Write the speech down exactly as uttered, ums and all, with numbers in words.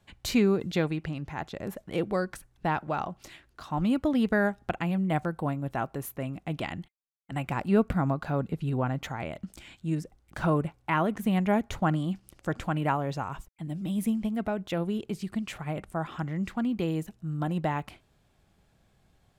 to Jovi pain patches. It works that well. Call me a believer, but I am never going without this thing again. And I got you a promo code if you want to try it. Use code Alexandra twenty for twenty dollars off. And the amazing thing about Jovi is you can try it for one hundred twenty days, money back,